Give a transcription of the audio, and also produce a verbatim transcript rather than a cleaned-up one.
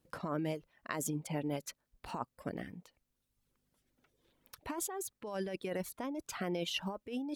کامل از اینترنت پاک کنند. پس از بالا گرفتن تنش‌ها بین